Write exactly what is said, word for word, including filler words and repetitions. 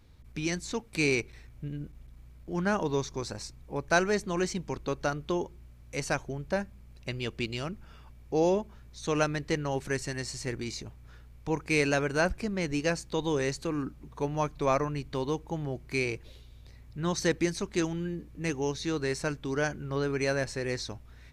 pienso que una o dos cosas, o tal vez no les importó tanto esa junta, en mi opinión, o solamente no ofrecen ese servicio. Porque la verdad que me digas todo esto, cómo actuaron y todo, como que, no sé, pienso que un negocio de esa altura no debería de hacer eso.